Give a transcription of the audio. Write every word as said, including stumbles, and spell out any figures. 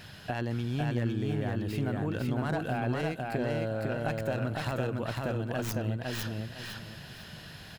اعلاميين يلي يعني فينا نقول انه مرق عليك اكثر من حرب واكثر من ازمه